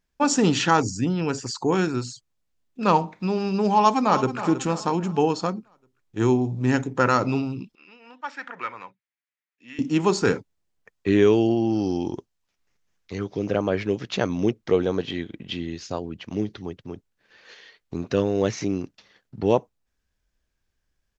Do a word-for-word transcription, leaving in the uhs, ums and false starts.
Então, assim, chazinho, essas coisas, não, não, não rolava nada, porque eu tinha uma saúde boa, sabe? Eu me recuperar, não, não passei problema, não. E, e você? Eu, eu quando era mais novo tinha muito problema de, de saúde, muito, muito, muito. Então, assim, boa.